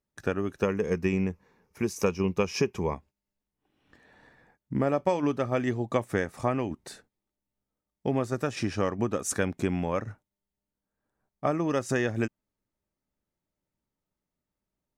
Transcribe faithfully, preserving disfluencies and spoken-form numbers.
iktar u iktar li qegħdin fl-istaġun tax-xitwa. Mela Pawlu daħal jieħu kafè f'ħanut u ma setax jixorbu daqskemm kien mor. Allura sejjaħ lil